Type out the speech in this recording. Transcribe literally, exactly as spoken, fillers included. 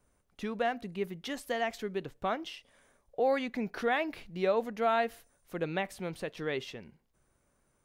tube amp to give it just that extra bit of punch, or you can crank the overdrive for the maximum saturation.